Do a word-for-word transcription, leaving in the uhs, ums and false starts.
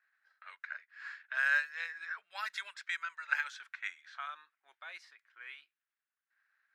Okay. Uh, why do you want to be a member of the House of Keys? Um, well, basically,